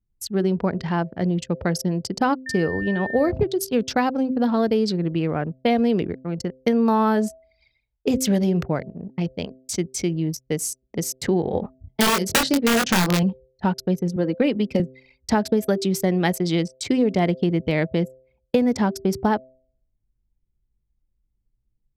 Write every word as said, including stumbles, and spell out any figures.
It's really important to have a neutral person to talk to, you know, or if you're just, you're traveling for the holidays, you're going to be around family, maybe you're going to in-laws. It's really important, I think, to, to use this, this tool. And especially if you're not traveling, Talkspace is really great because Talkspace lets you send messages to your dedicated therapist in the Talkspace platform.